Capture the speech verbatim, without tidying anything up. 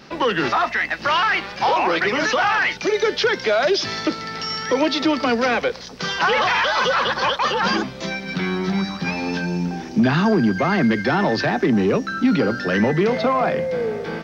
Hamburgers. Soft drink and fries. All regular size. Pretty good trick, guys. But what'd you do with my rabbit? Now, when you buy a McDonald's Happy Meal, you get a Playmobil toy.